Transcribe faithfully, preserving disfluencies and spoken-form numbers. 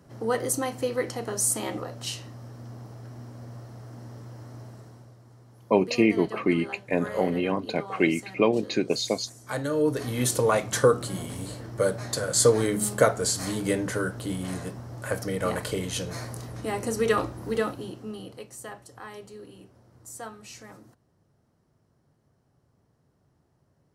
What is my favorite type of sandwich? Otago Creek and Oneonta Creek flow into the Sus. I know that you used to like turkey, but uh, so we've got this vegan turkey that I've made on yeah. occasion. Yeah, because we don't we don't eat meat, except I do eat some shrimp.